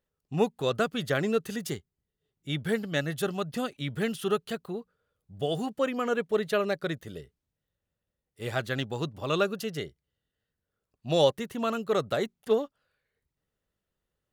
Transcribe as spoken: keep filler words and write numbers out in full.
ମୁଁ କଦାପି ଜାଣି ନଥିଲି ଯେ ଇଭେଣ୍ଟ ମ୍ୟାନେଜର ମଧ୍ୟ ଇଭେଣ୍ଟ ସୁରକ୍ଷାକୁ ବହୁ ପରିମାଣରେ ପରିଚାଳନା କରିଥିଲେ। ଏହା ଜାଣି ବହୁତ ଭଲ ଲାଗୁଛି ଯେ ମୋ ଅତିଥିମାନଙ୍କର ଦାୟିତ୍ୱ